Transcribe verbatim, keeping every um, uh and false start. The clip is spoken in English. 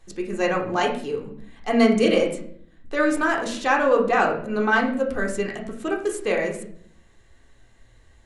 because I don't like you, and then did it, there was not a shadow of doubt in the mind of the person at the foot of the stairs